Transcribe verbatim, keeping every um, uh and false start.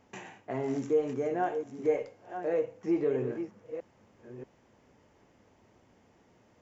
and we can cannot get a three dollar bill.